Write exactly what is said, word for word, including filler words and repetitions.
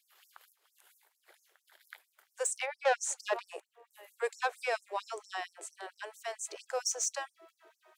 This area of study, recovery of wildlands in an unfenced ecosystem,